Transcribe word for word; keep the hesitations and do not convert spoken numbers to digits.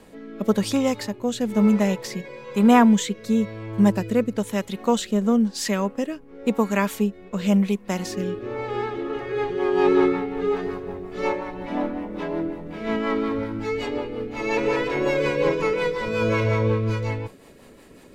από το χίλια εξακόσια εβδομήντα έξι. Τη νέα μουσική που μετατρέπει το θεατρικό σχεδόν σε όπερα υπογράφει ο Henry Purcell.